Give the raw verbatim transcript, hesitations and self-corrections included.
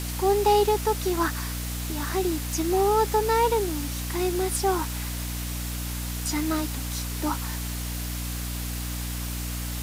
落ち込んでいるときはやはり呪文を唱えるのを控えましょう。じゃないときっと